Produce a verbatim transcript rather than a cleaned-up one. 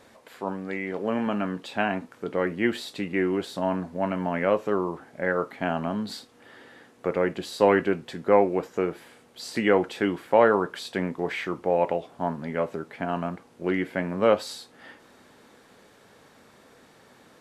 from the aluminum tank that I used to use on one of my other air cannons, but I decided to go with the C O two fire extinguisher bottle on the other cannon, leaving this.